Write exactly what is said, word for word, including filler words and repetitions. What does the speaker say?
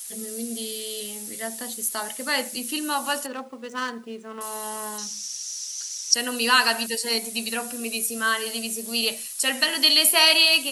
quindi in realtà ci sta, perché poi i film a volte troppo pesanti sono... Cioè non mi va, capito? Cioè ti devi troppo immedesimare, devi seguire. Cioè il bello delle serie che